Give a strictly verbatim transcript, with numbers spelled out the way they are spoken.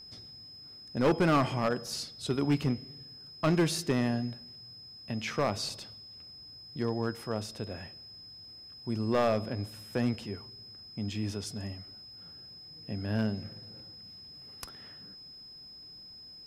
and open our hearts so that we can understand and trust your word for us today. We love and thank you in Jesus' name. Amen.